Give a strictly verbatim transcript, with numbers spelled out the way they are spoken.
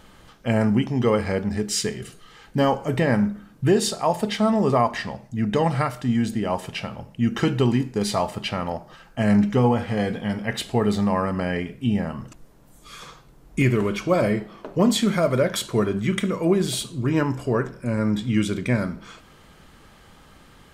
And we can go ahead and hit save. Now, again, this alpha channel is optional. You don't have to use the alpha channel. You could delete this alpha channel and go ahead and export as an R M A E M. Either which way, once you have it exported, you can always re-import and use it again.